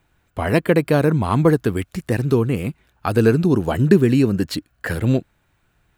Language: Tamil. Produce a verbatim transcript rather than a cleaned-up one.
பழக்கடைக்காரர் மாம்பழத்த வெட்டி திறந்தோனே அதுல இருந்து ஒரு வண்டு வெளிய வந்துச்சு, கருமம்!